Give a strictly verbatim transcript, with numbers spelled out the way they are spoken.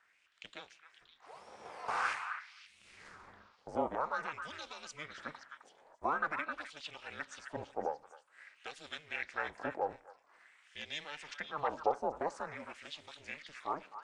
So, wir haben also ein wunderbares Möbelstück, wollen aber der Oberfläche noch ein letztes Finish verleihen. Dafür wenden wir einen kleinen Trick an. Wir nehmen einfach stinknormales Wasser, wässern die Oberfläche, machen sie richtig feucht.